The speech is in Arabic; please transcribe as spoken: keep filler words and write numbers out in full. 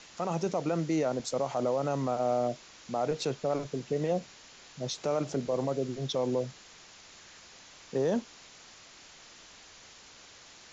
فانا حطيتها بلان بي يعني بصراحه، لو انا ما ما عرفتش اشتغل في الكيمياء هشتغل في البرمجه دي ان شاء الله. ايه.